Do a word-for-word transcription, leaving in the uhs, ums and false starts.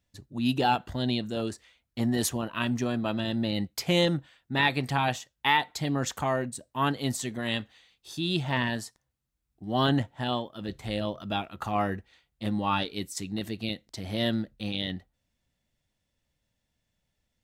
We got plenty of those in this one. I'm joined by my man Tim McIntosh at Timmers Cards on Instagram. He has one hell of a tale about a card and why it's significant to him and